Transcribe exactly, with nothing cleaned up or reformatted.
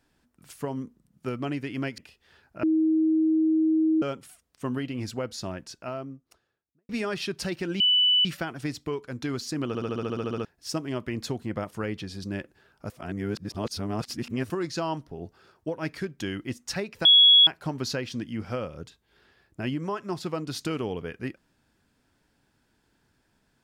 from the money that you make uh, learned from reading his website. Um, maybe I should take a leaf out of his book and do a similar... Something I've been talking about for ages, isn't it? For example, what I could do is take that, that conversation that you heard. Now, you might not have understood all of it. The,